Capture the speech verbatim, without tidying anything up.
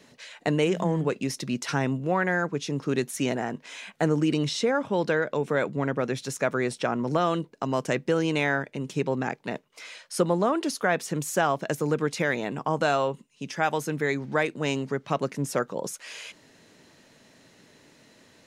And they mm-hmm. own what used to be Time Warner, which included C N N. And the leading shareholder over at Warner Brothers Discovery is John Malone, a multi-billionaire and cable magnate. So Malone describes himself as a libertarian, although he travels in very right-wing Republican circles.